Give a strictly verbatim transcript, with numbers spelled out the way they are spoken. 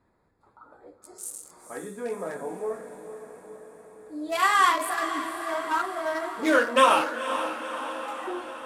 I just... Are you doing my homework? Yes, I'm doing your homework. You're not!